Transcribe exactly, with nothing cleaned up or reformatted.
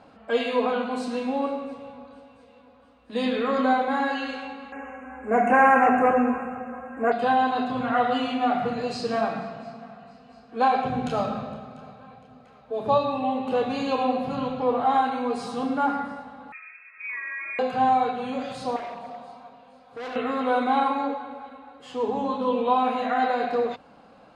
أيها المسلمون، للعلماء مكانة مكانة عظيمة في الإسلام لا تنكر، وفضل كبير في القرآن والسنة يكاد يحصر. فالعلماء شهود الله على توحيده